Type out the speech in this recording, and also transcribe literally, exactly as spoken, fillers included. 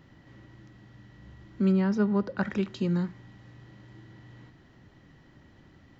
меня зовут арлекино